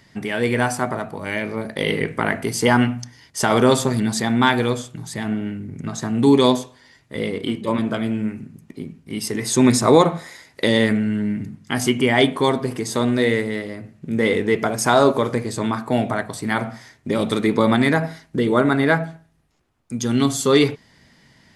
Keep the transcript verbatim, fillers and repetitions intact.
cantidad de grasa para poder, eh, para que sean sabrosos y no sean magros, no sean, no sean duros, eh, y tomen también y, y se les sume sabor. Eh, así que hay cortes que son de, de, de para asado, cortes que son más como para cocinar de otro tipo de manera. De igual manera, yo no soy